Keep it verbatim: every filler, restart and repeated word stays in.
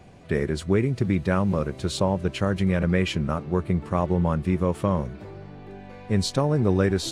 Update is waiting to be downloaded to solve the charging animation not working problem on Vivo phone. Installing the latest